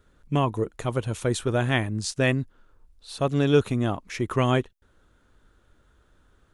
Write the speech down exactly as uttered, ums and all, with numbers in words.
Margaret covered her face with her hands. Then, suddenly looking up, she cried,